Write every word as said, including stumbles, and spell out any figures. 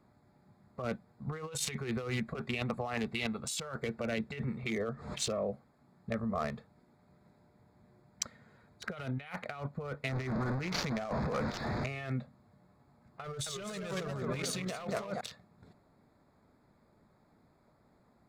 But realistically, though, you'd put the end of line at the end of the circuit, but I didn't here, so never mind. It's got a N A C output and a releasing output, and I'm assuming there's a releasing output.